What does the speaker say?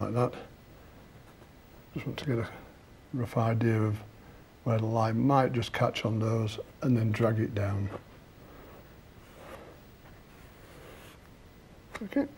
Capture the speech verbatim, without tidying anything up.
like that. Just want to get a rough idea of where the line might just catch on those, and then drag it down. Okay.